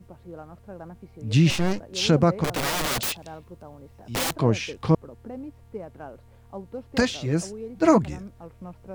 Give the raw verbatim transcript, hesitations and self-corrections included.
Dzisiaj trzeba kontrolować jakość. Też jest drogie.